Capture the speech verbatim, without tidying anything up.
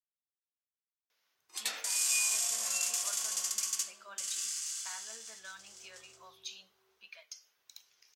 In fact, deterministic psychology parallels the learning theory of Jean Piaget.